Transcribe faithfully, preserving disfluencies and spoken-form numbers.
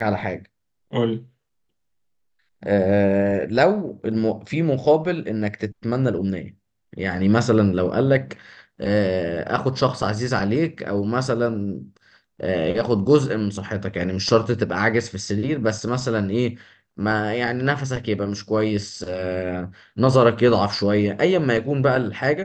على حاجة. قول. آه لو الم... في مقابل انك تتمنى الامنية، يعني مثلا لو قالك آه اخد شخص عزيز عليك، او مثلا آه ياخد جزء من صحتك، يعني مش شرط تبقى عاجز في السرير، بس مثلا ايه، ما يعني نفسك يبقى مش كويس، آه نظرك يضعف شوية، ايا ما يكون بقى الحاجة.